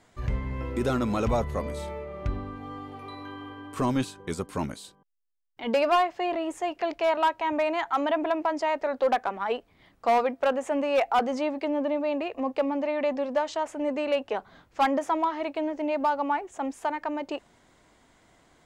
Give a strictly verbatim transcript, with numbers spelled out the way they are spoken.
ഇതാണ് Malabar promise. Promise is A promise. DYFI recycle Kerala ക്യാമ്പയിന് Amarambalam പഞ്ചായത്തിൽ തുടക്കമായി. കോവിഡ് പ്രതിസന്ധിയെ അതിജീവിക്കുന്നതിനു വേണ്ടി മുഖ്യമന്ത്രിയുടെ ദുരിതാശ്വാസ നിധിയിലേക്ക് ഫണ്ട് സമാഹരിക്കുന്നതിന്റെ ഭാഗമായി സംസ്ഥാന കമ്മിറ്റി